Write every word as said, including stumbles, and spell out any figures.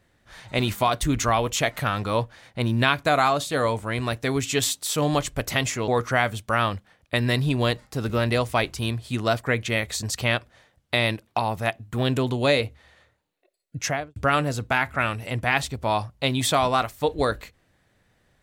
And he fought to a draw with Cheick Kongo, and he knocked out Alistair Overeem. Like, there was just so much potential for Travis Browne. And then he went to the Glendale Fight Team. He left Greg Jackson's camp, and all that dwindled away. Travis Browne has a background in basketball, and you saw a lot of footwork